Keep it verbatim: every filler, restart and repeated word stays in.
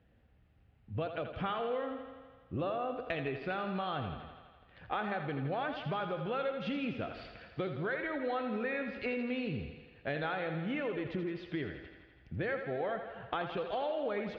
but of power, love, and a sound mind. I have been washed by the blood of Jesus. The greater one lives in me, and I am yielded to his Spirit. Therefore, I shall always